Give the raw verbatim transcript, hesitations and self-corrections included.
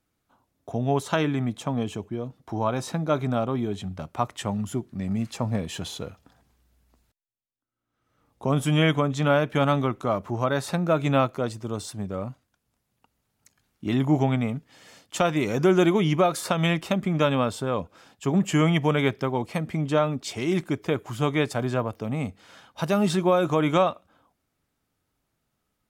공오사일 님이 청해 주셨고요. 부활의 생각이 나로 이어집니다. 박정숙 님이 청해 주셨어요. 권순일, 권진아의 변한 걸까, 부활의 생각이 나까지 들었습니다. 일구공이 님, 차디, 애들 데리고 이박 삼일 캠핑 다녀왔어요. 조금 조용히 보내겠다고 캠핑장 제일 끝에 구석에 자리 잡았더니 화장실과의 거리가